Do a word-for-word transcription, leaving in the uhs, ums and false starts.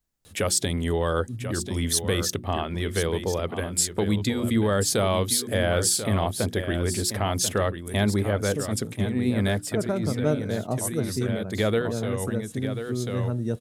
adjusting your, your beliefs your, based upon the available evidence. The available but we do view evidence. ourselves do as an authentic as religious construct, religious and we have that sense of community and activities that, and activities that together. So bring it together. So.